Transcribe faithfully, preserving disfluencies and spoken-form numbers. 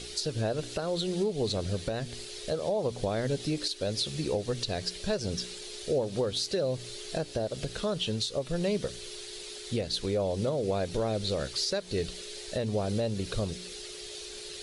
must have had a thousand rubles on her back, and all acquired at the expense of the overtaxed peasant, or worse still, at that of the conscience of her neighbor. Yes, we all know why bribes are accepted, and why men become